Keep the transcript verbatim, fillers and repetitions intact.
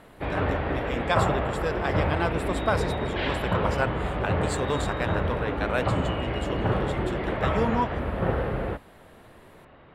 En caso de que usted haya ganado estos pases, por supuesto hay que pasar al piso dos acá en la Torre de Carrachi, en su Sur doscientos setenta y uno.